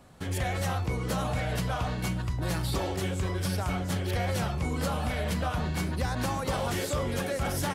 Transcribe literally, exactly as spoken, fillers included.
Skal jeg ud og handle? Når jeg har sunget denne sang, skal jeg ud og handle? Ja, når jeg har sunget denne sang.